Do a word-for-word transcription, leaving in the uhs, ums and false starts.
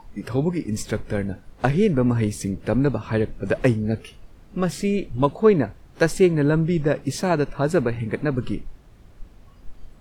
ꯊꯧꯕꯒꯤ ꯏꯟꯁꯇ꯭ꯔꯛꯇꯔꯅ ꯑꯍꯦꯟꯕ ꯃꯍꯩꯁꯤꯡ ꯇꯝꯅꯕ ꯍꯥꯏꯔꯛꯄꯗ ꯑꯩ ꯉꯛꯈꯤ꯫ ꯃꯁꯤ ꯃꯈꯣꯏꯅ ꯇꯁꯦꯡꯅ ꯂꯝꯕꯤꯗ ꯏꯁꯥꯗ ꯊꯥꯖꯕ ꯍꯦꯟꯒꯠꯅꯕꯒꯤ